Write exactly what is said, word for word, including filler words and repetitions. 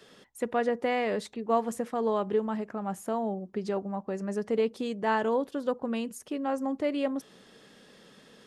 Você pode até, acho que igual você falou, abrir uma reclamação ou pedir alguma coisa, mas eu teria que dar outros documentos que nós não teríamos